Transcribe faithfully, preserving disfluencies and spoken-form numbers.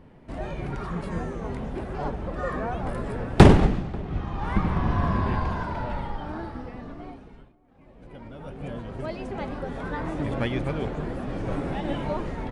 Wali sa mali ko. Mas mayo sa